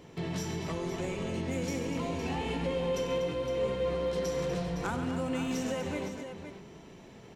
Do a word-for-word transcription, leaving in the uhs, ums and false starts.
I'm gonna use every